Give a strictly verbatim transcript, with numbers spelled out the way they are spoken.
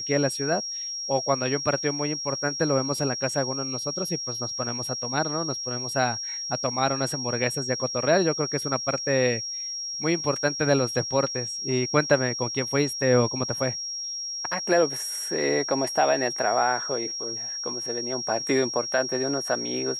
aquí a la ciudad, o cuando hay un partido muy importante lo vemos en la casa de alguno de nosotros y pues nos ponemos a tomar, ¿no? Nos ponemos a, a tomar unas hamburguesas y a cotorrear. Yo creo que es una parte muy importante de los deportes. Y cuéntame con quién fuiste o cómo te fue. Ah, claro, pues eh, como estaba en el trabajo y pues como se venía un partido importante de unos amigos,